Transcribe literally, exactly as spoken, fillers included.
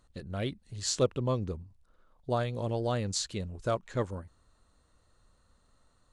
At night he slept among them, lying on a lion's skin without covering.